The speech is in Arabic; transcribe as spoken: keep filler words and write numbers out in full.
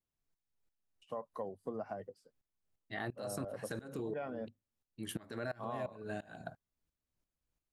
شاقة وكل حاجة. يعني انت اصلا في آه بس حسابات يعني. ومش معتبرها هوايه اه ولا؟